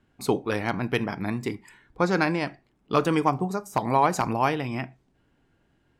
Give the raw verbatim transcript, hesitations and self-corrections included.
สุขเลยครับมันเป็นแบบนั้นจริงเพราะฉะนั้นเนี่ยเราจะมีความทุกข์สักสองร้อย สามร้อยอะไรเงี้ย